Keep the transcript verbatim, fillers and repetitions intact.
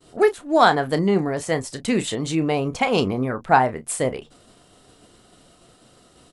Which one of the numerous institutions you maintain in your private city?